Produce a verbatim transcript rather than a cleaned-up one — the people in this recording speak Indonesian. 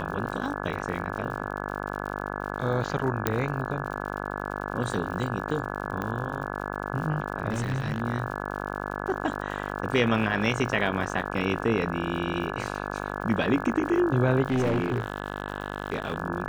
Itu apa ya, saya nggak tahu. Uh, serundeng bukan? Oh serundeng itu. Oh hmm, masakannya. Tapi emang aneh sih cara masaknya itu ya, di dibalik gitu tuh. Dibalik iya itu. Ya ampun.